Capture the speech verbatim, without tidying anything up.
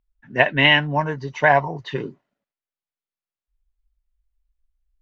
That man wanted to travel too.